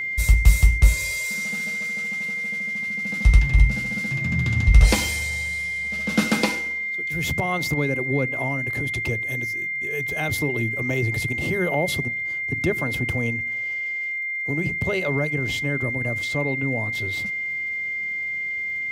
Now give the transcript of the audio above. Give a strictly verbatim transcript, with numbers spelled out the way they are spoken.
So it responds the way that it would on an acoustic kit, and it's, it's absolutely amazing because you can hear also the, the difference between when we play a regular snare drum, we're going to have subtle nuances.